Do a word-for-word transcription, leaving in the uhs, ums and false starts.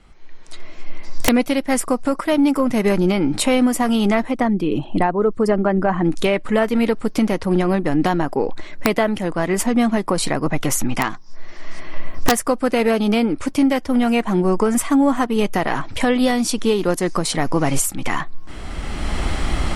드미트리 페스코프 크렘린궁 대변인은 최무상이 이날 회담 뒤 라브로프 장관과 함께 블라디미르 푸틴 대통령을 면담하고 회담 결과를 설명할 것이라고 밝혔습니다. 페스코프 대변인은 푸틴 대통령의 방북은 상호 합의에 따라 편리한 시기에 이뤄질 것이라고 말했습니다.